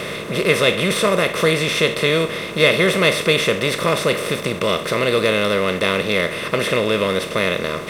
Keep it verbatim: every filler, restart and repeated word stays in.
is like, you saw that crazy shit too? Yeah, here's my spaceship. These cost like fifty bucks. I'm gonna go get another one down here. I'm just gonna live on this planet now.